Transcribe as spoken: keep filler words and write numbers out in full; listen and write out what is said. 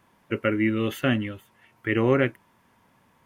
He perdido dos años, pero ahora